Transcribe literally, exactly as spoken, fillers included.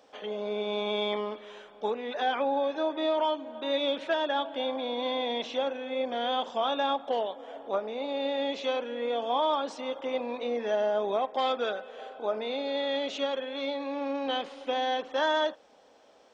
قل أعوذ برب الفلق من شر ما خلق ومن شر غاسق إذا وقب ومن شر النفاثات